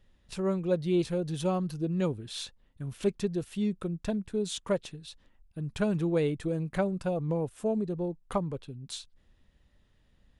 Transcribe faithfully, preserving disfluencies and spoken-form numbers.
Veteran gladiator disarmed the novice, inflicted a few contemptuous scratches, and turned away to encounter more formidable combatants.